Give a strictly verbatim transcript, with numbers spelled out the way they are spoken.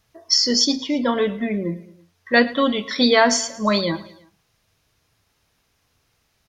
Se situe dans le dune, plateau du Trias moyen.